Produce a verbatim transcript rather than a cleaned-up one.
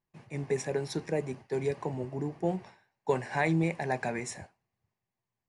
Empezaron su trayectoria como grupo con Jaime a la cabeza.